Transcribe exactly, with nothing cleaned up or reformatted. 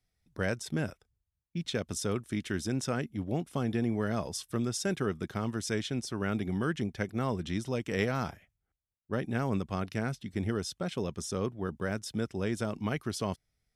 Brad Smith. Each episode features insight you won't find anywhere else from the center of the conversation surrounding emerging technologies like A I. Right now in the podcast, you can hear a special episode where Brad Smith lays out Microsoft